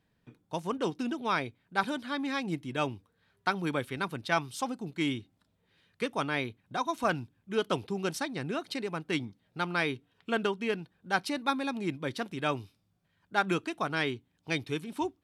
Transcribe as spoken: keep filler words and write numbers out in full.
có vốn đầu tư nước ngoài đạt hơn hai mươi hai nghìn tỷ đồng, tăng mười bảy phẩy năm phần trăm so với cùng kỳ. Kết quả này đã góp phần đưa tổng thu ngân sách nhà nước trên địa bàn tỉnh năm nay lần đầu tiên đạt trên ba mươi lăm nghìn bảy trăm tỷ đồng. Đạt được kết quả này, ngành thuế Vĩnh Phúc